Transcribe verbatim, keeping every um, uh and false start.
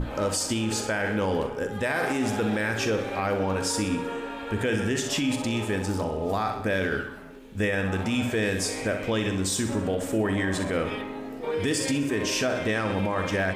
of Steve Spagnuolo. That is the matchup I want to see, because this Chiefs defense is a lot better than the defense that played in the Super Bowl four years ago. This defense shut down Lamar Jackson.